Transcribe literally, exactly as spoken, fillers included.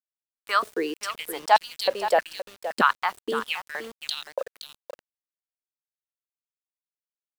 Feel free to visit w w w dot f b hamburg dot org.